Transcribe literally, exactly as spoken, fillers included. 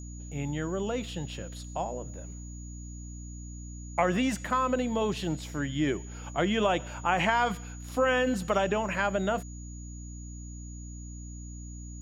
in your relationships, all of them. Are these common emotions for you? Are you like, I have friends, but I don't have enough